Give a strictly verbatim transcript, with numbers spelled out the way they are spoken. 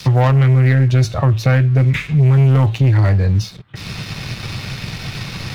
war memorial just outside the Munlochy Highlands.